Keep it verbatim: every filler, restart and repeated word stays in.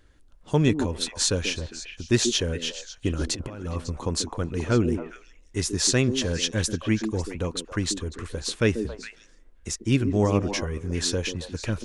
Homyakov's assertion that this church, united by love and consequently holy, is the same church as the Greek Orthodox priesthood profess faith in, is even more arbitrary than the assertions of the Catholics.